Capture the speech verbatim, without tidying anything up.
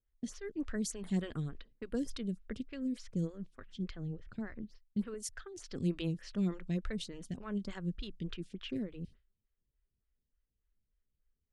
A certain person had an aunt who boasted of particular skill in fortune-telling with cards, and who was constantly being stormed by persons that wanted to have a peep into futurity.